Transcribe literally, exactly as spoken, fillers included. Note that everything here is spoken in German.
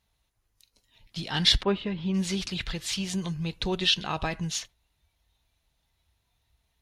Die Ansprüche hinsichtlich präzisen und methodischen Arbeitens